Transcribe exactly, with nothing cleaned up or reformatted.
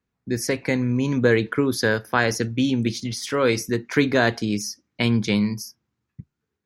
The second Minbari cruiser fires a beam which destroys the "Trigati's" engines.